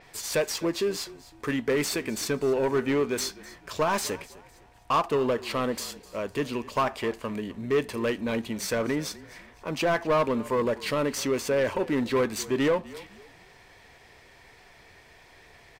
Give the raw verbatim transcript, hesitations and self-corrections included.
Set switches, pretty basic and simple overview of this classic optoelectronics uh, digital clock kit from the mid to late nineteen seventies. I'm Jack Roblin for Electronics U S A. I hope you enjoyed this video.